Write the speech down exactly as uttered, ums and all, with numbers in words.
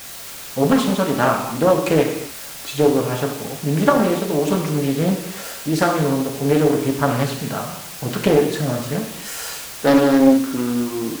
어불신설이다 이렇게 지적을 하셨고, 민주당 내에서도 오선 중진인 이상민 의원도 공개적으로 비판을 했습니다. 어떻게 생각하세요? 일단은 그